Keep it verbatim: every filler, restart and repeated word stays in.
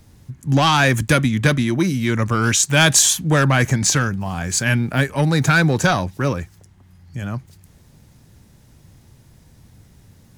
live W W E universe, that's where my concern lies. And I, only time will tell, really, you know?